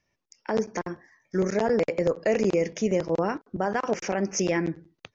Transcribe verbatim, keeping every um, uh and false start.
Alta, lurralde edo herri erkidegoa, badago Frantzian.